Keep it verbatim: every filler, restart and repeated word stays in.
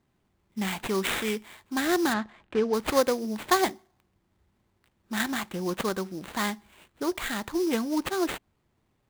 那就是妈妈给我做的午饭。妈妈给我做的午饭有卡通人物造型，